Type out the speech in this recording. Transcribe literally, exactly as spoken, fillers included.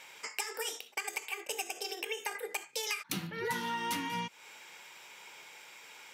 Come quick! Dapat tekan kita killing Rito to tequila!